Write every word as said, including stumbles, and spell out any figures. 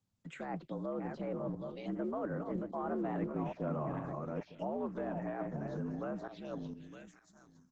track below the table, and the motor is automatically shut off. All of that happens in less than